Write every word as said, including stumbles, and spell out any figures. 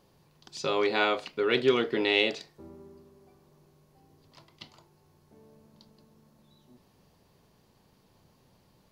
So we have the regular grenade,